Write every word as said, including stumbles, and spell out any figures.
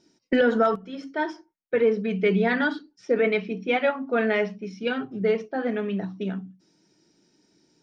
Los bautistas presbiterianos se beneficiaron con la escisión de esta denominación.